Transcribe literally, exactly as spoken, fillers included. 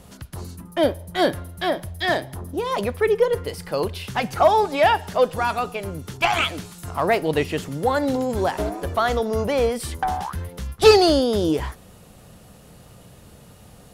Uh, uh, uh, uh. Yeah, you're pretty good at this, Coach. I told you, Coach Rocco can dance. All right, well, there's just one move left. The final move is Ginny.